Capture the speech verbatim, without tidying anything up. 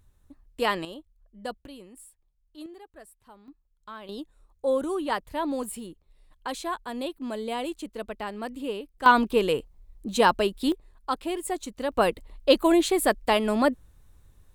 त्याने the prince, Indraprastham आणि ओरू याथ्रामोझी अशा अनेक मल्याळी चित्रपटांमध्ये काम केले, ज्यापैकी अखेरचा चित्रपट एकोणीसशे सत्त्याण्णऊ मध्ये